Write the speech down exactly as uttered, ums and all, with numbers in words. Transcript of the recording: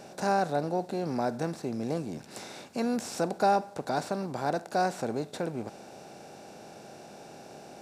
तथा रंगों के माध्यम से मिलेंगी। इन सब का प्रकाशन भारत का सर्वेक्षण विभाग